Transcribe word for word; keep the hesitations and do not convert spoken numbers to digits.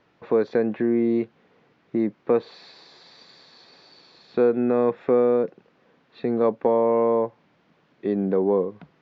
For a century, he personified Singapore in the world.